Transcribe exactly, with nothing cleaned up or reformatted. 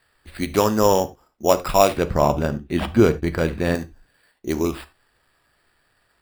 if you don't know what caused the problem, is good, because then it will